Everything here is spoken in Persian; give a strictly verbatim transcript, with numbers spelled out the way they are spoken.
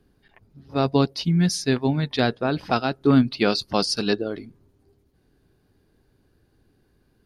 و با تیم سوم جدول فقط دو امتیاز فاصله داریم.